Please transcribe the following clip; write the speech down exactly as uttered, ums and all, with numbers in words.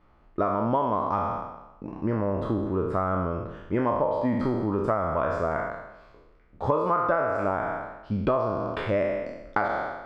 like my mama, I, me and my mom talk all the time, and me and my pops do talk all the time, but it's like, cause my dad's like, he doesn't care. I,